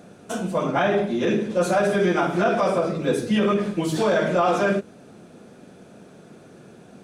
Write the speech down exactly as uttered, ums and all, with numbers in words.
von Reit gehen. Das heißt, wenn wir nach Gladbach was investieren, muss vorher klar sein,